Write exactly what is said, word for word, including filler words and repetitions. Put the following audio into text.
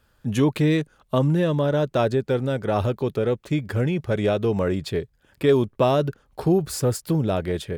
જો કે, અમને અમારા તાજેતરના ગ્રાહકો તરફથી ઘણી ફરિયાદો મળી છે કે ઉત્પાદ ખૂબ સસ્તું લાગે છે.